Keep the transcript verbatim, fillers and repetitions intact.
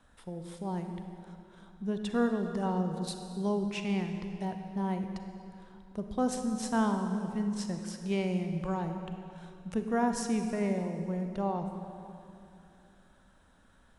full flight. The turtle dove's low chant at night, the pleasant sound of insects gay and bright, the grassy vale where doth